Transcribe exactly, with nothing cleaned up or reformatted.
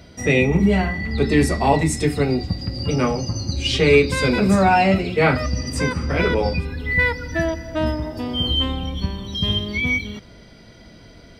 thing. Yeah. But there's all these different, you know, shapes and... A variety. Yeah, it's incredible.